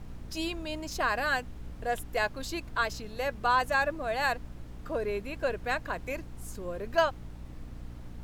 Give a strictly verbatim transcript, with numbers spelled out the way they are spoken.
ची मिन शारांत रस्त्याकुशीक आशिल्ले बाजार म्हळ्यार खरेदी करप्यांखातीर स्वर्ग.